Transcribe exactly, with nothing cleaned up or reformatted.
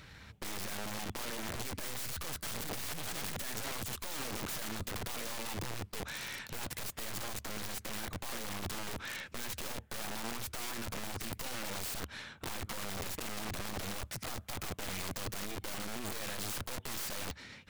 Täällä ollaan paljon, siitä ei siis koskaan mitään selostuskoulutuksia, mutta paljon ollaan puhuttu lätkästä ja selostamisesta, niin aika paljon on tullut myöskin oppia. Mä muistan aina, kun oltiin Kouvolassa aikoina, tietysti monta monta vuotta takaperin, niin tota, niitä oli mun viereisessä kopissa ja